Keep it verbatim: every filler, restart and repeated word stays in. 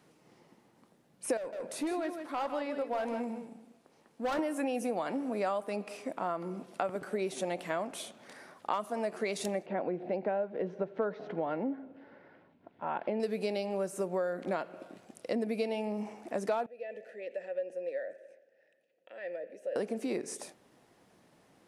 So two is probably the one, one is an easy one. We all think um, of a creation account. Often the creation account we think of is the first one. Uh, in the beginning was the word, not, in the beginning, as God began to create the heavens and the earth. I might be slightly confused.